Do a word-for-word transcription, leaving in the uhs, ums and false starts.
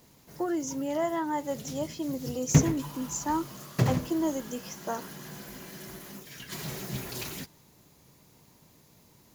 Ur yezmir ara ad d-yaf imedlisen n tensa akken ad d-ikter.